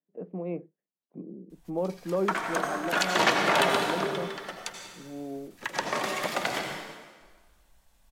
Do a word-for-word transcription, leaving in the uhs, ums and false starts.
اسمه ايه، سمارت لايت وعلقها و